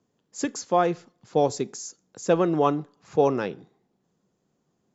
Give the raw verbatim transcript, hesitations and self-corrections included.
six five four six seven one four nine.